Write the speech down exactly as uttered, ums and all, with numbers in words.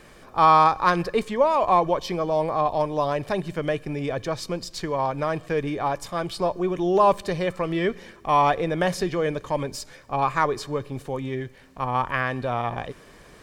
Uh, and if you are uh, watching along uh, online, thank you for making the adjustments to our nine thirty uh, time slot. We would love to hear from you uh, in the message or in the comments uh, how it's working for you. Uh, and uh,